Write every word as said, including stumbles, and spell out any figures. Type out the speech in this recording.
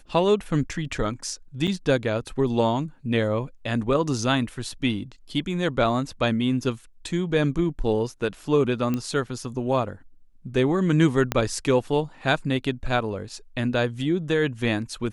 Hollowed from tree trunks, these dugouts were long, narrow, and well designed for speed, keeping their balance by means of two bamboo poles that floated on the surface of the water. They were maneuvered by skillful, half-naked paddlers, and I viewed their advance with